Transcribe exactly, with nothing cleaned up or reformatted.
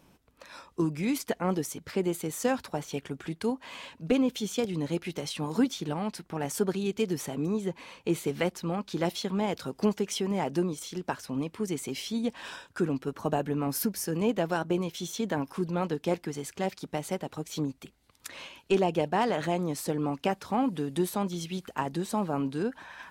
Auguste, un de ses prédécesseurs trois siècles plus tôt, bénéficiait d'une réputation rutilante pour la sobriété de sa mise et ses vêtements qu'il affirmait être confectionnés à domicile par son épouse et ses filles, que l'on peut probablement soupçonner d'avoir bénéficié d'un coup de main de quelques esclaves qui passaient à proximité. Elagabal règne seulement quatre ans, de deux cent dix-huit à deux cent vingt-deux,